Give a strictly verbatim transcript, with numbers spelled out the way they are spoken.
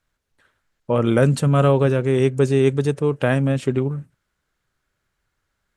और लंच हमारा होगा जाके एक बजे, एक बजे तो टाइम है शेड्यूल।